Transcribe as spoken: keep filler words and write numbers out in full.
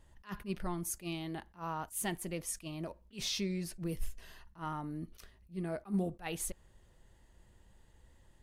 acne-prone skin, uh, sensitive skin, or issues with, um, you know, a more basic